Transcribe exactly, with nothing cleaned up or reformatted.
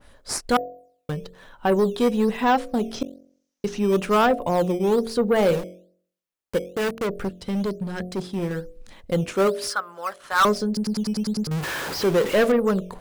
Stop a moment. I will give you half my kingdom if you will drive all the wolves away. But Jericho pretended not to hear, and drove some more thousands, so that everyone